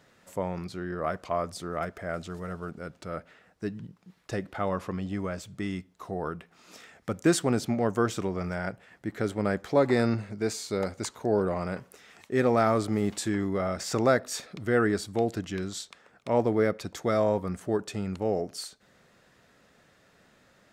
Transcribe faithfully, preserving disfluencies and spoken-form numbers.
phones or your iPods or iPads or whatever that, uh, that take power from a U S B cord. But this one is more versatile than that, because when I plug in this, uh, this cord on it, it allows me to uh, select various voltages all the way up to twelve and fourteen volts.